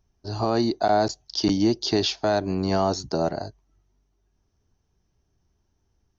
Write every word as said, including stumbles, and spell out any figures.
چیزهایی است که یک کشور نیاز دارد